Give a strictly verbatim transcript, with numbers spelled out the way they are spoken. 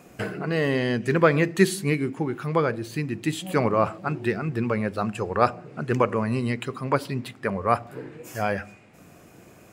아니 디노방에 티스 게 코기 강바가지 신디 티스 쪽으로 안디 안 디노방에 잠쪽으로 안 덴바동이 게 강바 신 직대으로 야야